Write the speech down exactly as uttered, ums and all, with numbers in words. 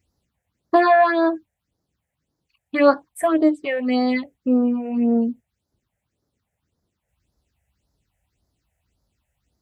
ああ、いや、そうですよね。うーん。